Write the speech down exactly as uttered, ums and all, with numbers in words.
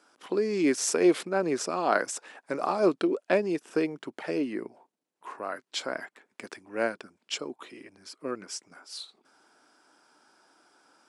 "Please save Nanny's eyes, and I'll do anything to pay you," cried Jack, getting red and choky in his earnestness.